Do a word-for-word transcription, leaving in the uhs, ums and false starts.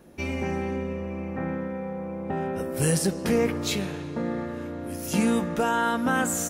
There's a picture with you by my side.